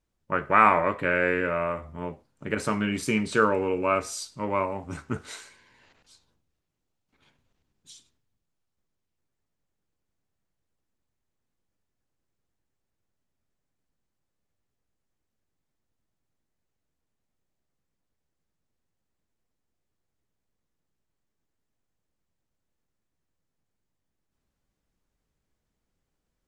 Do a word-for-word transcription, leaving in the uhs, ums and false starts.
Like, wow, okay, uh, well, I guess I'm gonna be seeing Sarah a little less. Oh well.